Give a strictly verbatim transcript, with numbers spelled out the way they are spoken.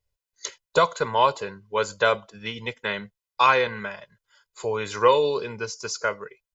Doctor Martin was dubbed the nickname "Iron Man" for his role in this discovery.